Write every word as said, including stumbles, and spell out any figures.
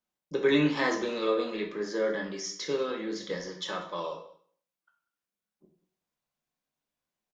The building has been lovingly preserved and is still used as a chapel.